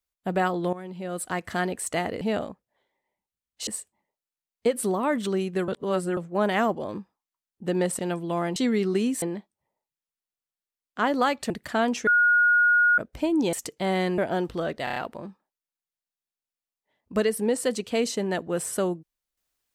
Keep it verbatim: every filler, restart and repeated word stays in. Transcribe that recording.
about Lauryn Hill's iconic Static Hill. It's largely the result of one album, The Missing of Lauryn, she released. And I liked her contrary opinions and her Unplugged album. But it's Miseducation that was so